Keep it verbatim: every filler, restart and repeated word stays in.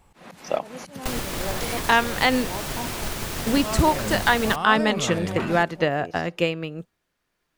So, um, and we talked. I mean, I mentioned that you added a, a gaming